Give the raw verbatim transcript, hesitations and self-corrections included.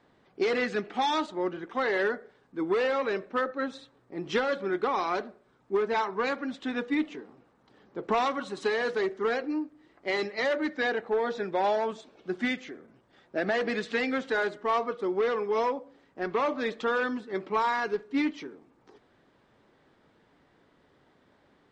It is impossible to declare the will and purpose and judgment of God without reference to the future. The prophets, it says, they threaten, and every threat, of course, involves the future. They may be distinguished as prophets of will and woe, and both of these terms imply the future.